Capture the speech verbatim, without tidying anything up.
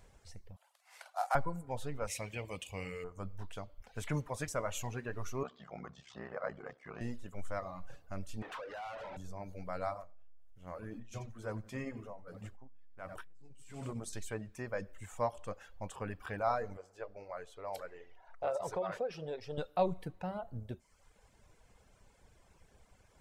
secteur-là. À quoi vous pensez que va servir votre, votre bouquin? Est-ce que vous pensez que ça va changer quelque chose, qu'ils vont modifier les règles de la Curie, qu'ils vont faire un, un petit nettoyage en disant bon bah là, genre, les gens que vous outez, ou genre bah, du coup la présomption d'homosexualité va être plus forte entre les prélats et on va se dire bon allez ceux-là on va les... Euh, encore une fois, je ne, je ne oute pas de